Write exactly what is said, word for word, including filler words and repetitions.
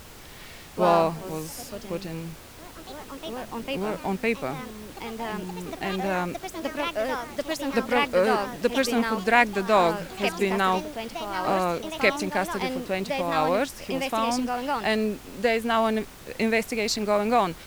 Well, was put in on paper. On paper. And um, and um, the person, uh, the person, who, the dragged the dog uh, the person who dragged the dog uh, has been now uh, kept in custody for twenty-four hours. He was found, and there is now an investigation going on.